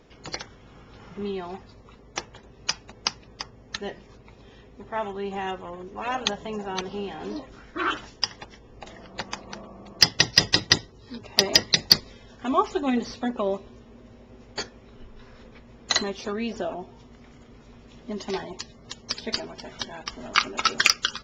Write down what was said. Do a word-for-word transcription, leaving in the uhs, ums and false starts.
meal that you probably have a lot of the things on hand. Okay. I'm also going to sprinkle my chorizo into my chicken, which I forgot what I was going to do.